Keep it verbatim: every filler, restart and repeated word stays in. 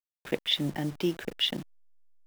encryption and decryption.